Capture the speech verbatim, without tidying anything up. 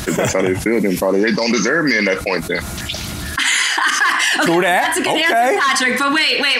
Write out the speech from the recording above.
If that's how they feel, then probably they don't deserve me in that point then. Okay, True that. That's a good okay. answer, Patrick. But wait, wait,